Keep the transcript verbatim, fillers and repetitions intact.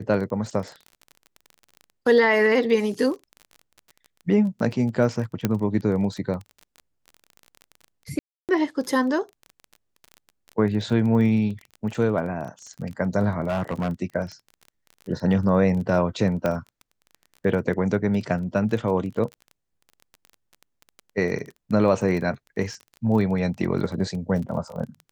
¿Qué tal? ¿Cómo estás? Hola Eder, bien, ¿y tú? Bien, aquí en casa escuchando un poquito de música. ¿Estás escuchando? Pues yo soy muy mucho de baladas. Me encantan las baladas románticas de los años noventa, ochenta. Pero te cuento que mi cantante favorito, eh, no lo vas a adivinar, es muy, muy antiguo, de los años cincuenta más o menos.